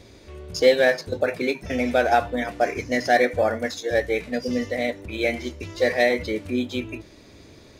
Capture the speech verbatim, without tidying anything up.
Save as के ऊपर click करने के बाद आपको यहाँ पर इतने सारे फॉर्मेट्स जो है देखने को मिलते हैं। पीएनजी पिक्चर है, जेपीजी